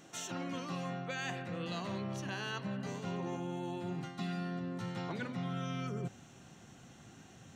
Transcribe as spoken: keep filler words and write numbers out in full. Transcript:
Should've moved back a long time ago. I'm gonna move